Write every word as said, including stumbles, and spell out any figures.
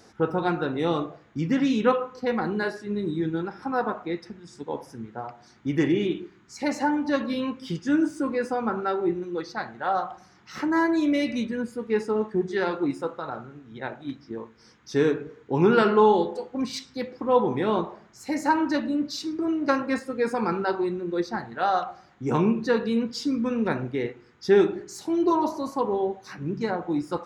그렇다고 한다면 이들이 이렇게 만날 수 있는 이유는 하나밖에 찾을 수가 없습니다. 이들이 세상적인 기준 속에서 만나고 있는 것이 아니라 하나님의 기준 속에서 교제하고 있었다는 이야기이지요. 즉 오늘날로 조금 쉽게 풀어보면 세상적인 친분관계 속에서 만나고 있는 것이 아니라 영적인 친분관계, 즉 성도로서 서로 관계하고 있었다.